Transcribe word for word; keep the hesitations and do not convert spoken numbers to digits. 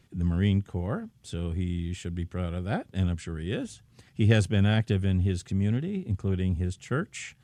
the Marine Corps, so he should be proud of that, and I'm sure he is. He has been active in his community, including his church,